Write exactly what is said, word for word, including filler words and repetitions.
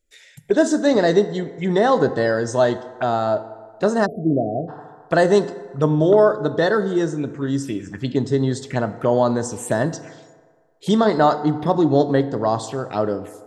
But that's the thing, and I think you you nailed it there, is like, uh, doesn't have to be now, but I think the more, the better he is in the preseason, if he continues to kind of go on this ascent, he might not, he probably won't make the roster out of